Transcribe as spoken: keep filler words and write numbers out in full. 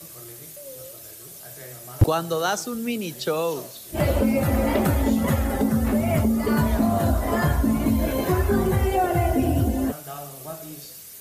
Cuando das un mini show.